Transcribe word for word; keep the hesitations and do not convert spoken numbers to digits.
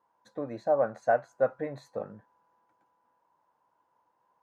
Estudis Avançats de Princeton.